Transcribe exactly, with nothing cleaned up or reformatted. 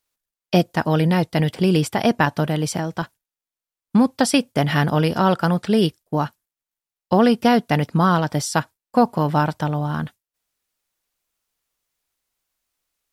että oli näyttänyt Lilistä epätodelliselta. Mutta sitten hän oli alkanut liikkua. Oli käyttänyt maalatessa koko vartaloaan.